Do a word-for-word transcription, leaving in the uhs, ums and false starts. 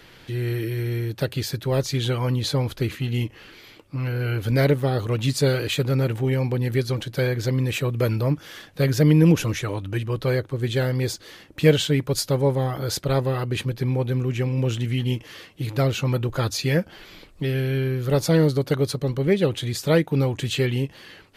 takiej sytuacji, że oni są w tej chwili w nerwach, rodzice się denerwują, bo nie wiedzą, czy te egzaminy się odbędą. Te egzaminy muszą się odbyć, bo to, jak powiedziałem, jest pierwsza i podstawowa sprawa, abyśmy tym młodym ludziom umożliwili ich dalszą edukację. Wracając do tego, co pan powiedział, czyli strajku nauczycieli,